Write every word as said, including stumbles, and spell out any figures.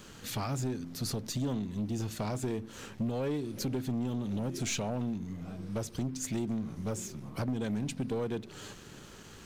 Phase zu sortieren, in dieser Phase neu zu definieren und neu zu schauen, was bringt das Leben, was hat mir der Mensch bedeutet.